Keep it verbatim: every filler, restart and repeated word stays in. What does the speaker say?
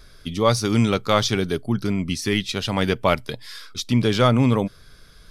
religioasă în lăcașele de cult, în biserici și așa mai departe. Știm deja, nu în România,